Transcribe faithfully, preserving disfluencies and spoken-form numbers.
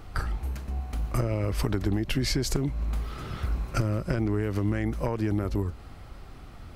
uh, for the Dimitri system, uh, and we have a main audio network.